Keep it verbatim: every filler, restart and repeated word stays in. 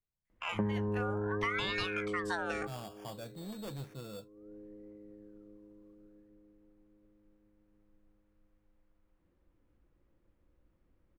啊，好的，第一个就是